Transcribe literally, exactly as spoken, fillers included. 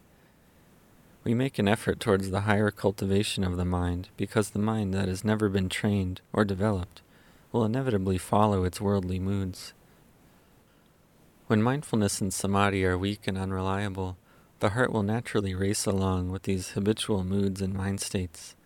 We make an effort towards the higher cultivation of the mind, because the mind that has never been trained or developed will inevitably follow its worldly moods. When mindfulness and samadhi are weak and unreliable, the heart will naturally race along with these habitual moods and mind states,